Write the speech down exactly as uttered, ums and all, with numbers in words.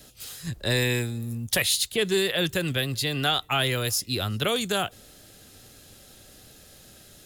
Cześć, kiedy L ten będzie na iOS i Androida?